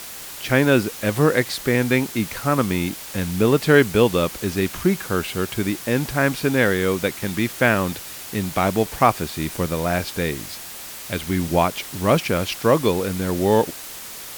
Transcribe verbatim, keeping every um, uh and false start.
China's ever-expanding economy and military buildup is a precursor to the end-time scenario that can be found in Bible prophecy for the last days. As we watch Russia struggle in their war